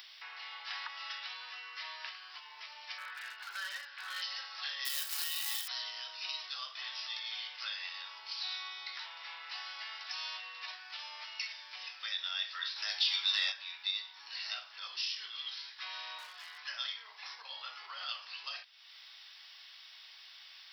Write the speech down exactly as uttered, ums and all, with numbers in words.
First met you, lad, you didn't have no shoes. Now you're crawling around like